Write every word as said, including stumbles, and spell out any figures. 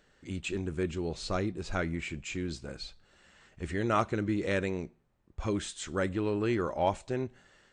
Each individual site is how you should choose this. If you're not going to be adding posts regularly or often,